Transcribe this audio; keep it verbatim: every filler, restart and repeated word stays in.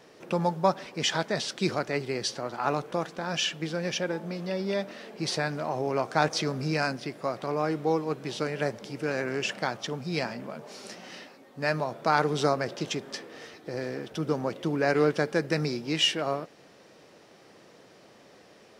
tomokba, és hát ez kihat egyrészt az állattartás bizonyos eredményeire, hiszen ahol a kálcium hiányzik a talajból, ott bizony rendkívül erős kálcium hiány van. Nem a párhuzam egy kicsit e, tudom, hogy túl erőltetett, de mégis a